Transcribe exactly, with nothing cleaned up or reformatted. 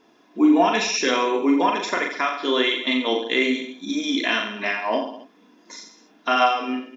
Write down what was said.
we want to show, we want to try to calculate angle A E M now. Um,